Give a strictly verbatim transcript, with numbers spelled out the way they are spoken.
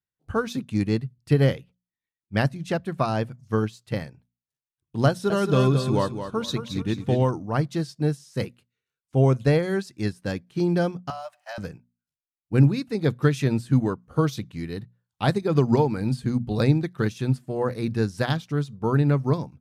persecuted today. Matthew chapter five, verse ten. Blessed are those who are persecuted for righteousness' sake, for theirs is the kingdom of heaven. When we think of Christians who were persecuted, I think of the Romans who blamed the Christians for a disastrous burning of Rome.